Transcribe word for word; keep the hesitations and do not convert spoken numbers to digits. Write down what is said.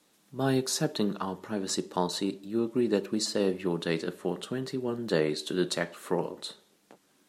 By accepting our privacy policy, you agree that we save your data for twenty-one days to detect fraud.